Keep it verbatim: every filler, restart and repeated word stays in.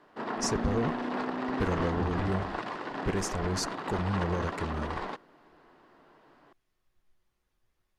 Se paró, pero luego volvió, pero esta vez con un olor a quemado.